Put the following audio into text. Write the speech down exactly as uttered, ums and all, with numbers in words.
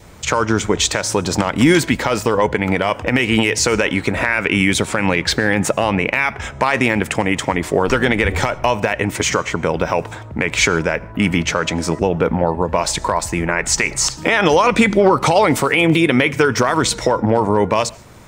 chargers, which Tesla does not use because they're opening it up and making it so that you can have a user-friendly experience on the app. By the end of twenty twenty-four, they're going to get a cut of that infrastructure bill to help make sure that E V charging is a little bit more robust across the United States. And a lot of people were calling for A M D to make their driver support more robust.